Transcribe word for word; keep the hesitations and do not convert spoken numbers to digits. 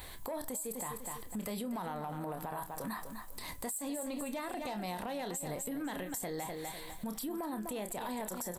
kohti sitä, mitä Jumalalla on mulle varattuna. Tässä ei ole niinku järkeä meidän rajalliselle ymmärrykselle, mutta Jumalan tiet ja ajatukset